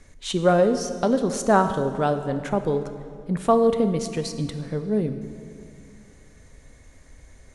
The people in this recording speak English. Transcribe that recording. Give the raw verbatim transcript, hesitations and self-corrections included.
She rose, a little startled rather than troubled, and followed her mistress into her room.